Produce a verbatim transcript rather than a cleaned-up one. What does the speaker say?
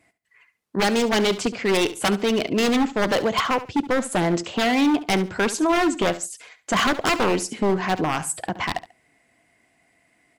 Remy wanted to create something meaningful that would help people send caring and personalized gifts to help others who had lost a pet.